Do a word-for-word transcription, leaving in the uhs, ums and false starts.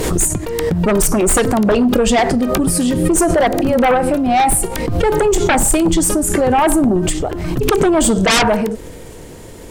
Vamos conhecer também um projeto do curso de fisioterapia da U F M S, que atende pacientes com esclerose múltipla e que tem ajudado a reduzir